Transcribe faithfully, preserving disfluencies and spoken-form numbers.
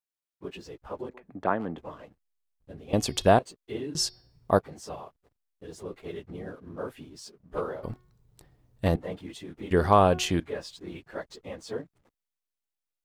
which is a public diamond mine? And the answer to that is Arkansas. It is located near Murfreesboro. And thank you to Peter Hodge, who guessed the correct answer.